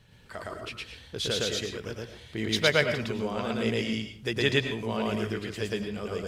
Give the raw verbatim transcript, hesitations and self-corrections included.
coverage associated with it. But you expect them to move on, and maybe they didn't move on either because they didn't know they